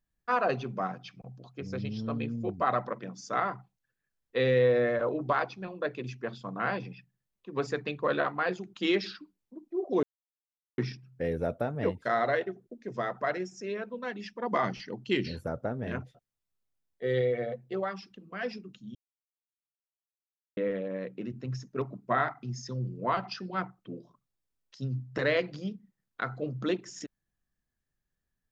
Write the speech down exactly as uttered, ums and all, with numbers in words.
Cara de Batman, porque se a gente também for Hum, parar para pensar, é, o Batman é um daqueles personagens que você tem que olhar mais o queixo do que o rosto. é Porque o exatamente. cara, ele- o que vai aparecer é do nariz para baixo, é o queixo, né? Exatamente. Eu acho que mais do que isso, ele tem que se preocupar em ser um ótimo ator, que entregue a complexidade